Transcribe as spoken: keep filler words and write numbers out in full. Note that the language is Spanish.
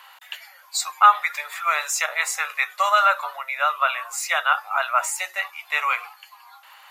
Su ámbito de influencia es el de toda la Comunidad Valenciana, Albacete y Teruel.